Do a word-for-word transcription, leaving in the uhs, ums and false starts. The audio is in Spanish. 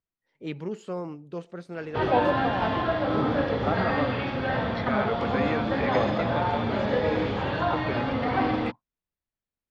Y Bruce son dos personalidades. Claro, pues ahí el, el, el,